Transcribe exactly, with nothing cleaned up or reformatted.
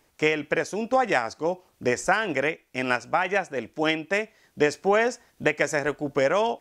que el presunto hallazgo de sangre en las vallas del puente después de que se recuperó